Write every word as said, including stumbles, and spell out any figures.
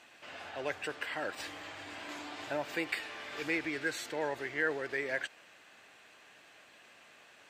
electric cart. I don't think it may be this store over here where they actually